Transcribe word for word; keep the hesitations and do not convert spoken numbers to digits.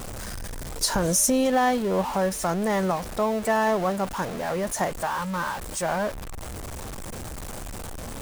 陳師奶要去粉嶺樂東街搵個朋友一齊打麻雀。